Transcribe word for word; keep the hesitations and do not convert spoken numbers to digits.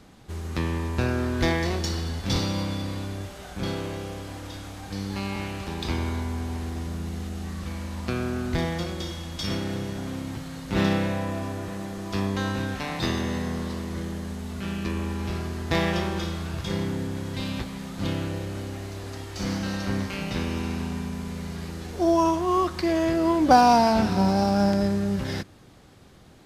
Walking by